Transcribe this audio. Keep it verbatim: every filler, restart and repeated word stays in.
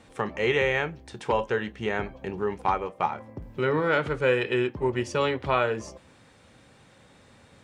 from eight A M to twelve thirty P M in room five oh five. Livermore F F A it will be selling pies